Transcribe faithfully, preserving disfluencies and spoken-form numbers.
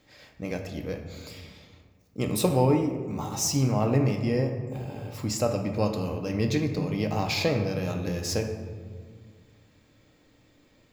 negative. Io non so voi, ma sino alle medie eh, fui stato abituato dai miei genitori a scendere alle sette